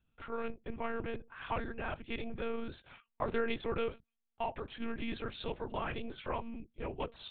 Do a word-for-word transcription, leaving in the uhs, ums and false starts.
current environment, how you're navigating those. Are there any sort of opportunities or silver linings from, you know, what's